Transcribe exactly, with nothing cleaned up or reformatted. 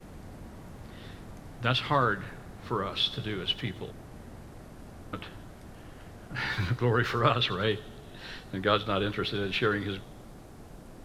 That's hard for us to do as people. But glory for us, right? And God's not interested in sharing his